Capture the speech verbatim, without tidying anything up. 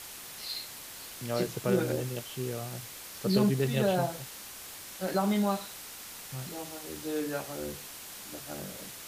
Ouais, c'est pas la même énergie, ouais. Ça sort du d'énergie. La... Leur mémoire. Ouais. Leur, de leur, leur,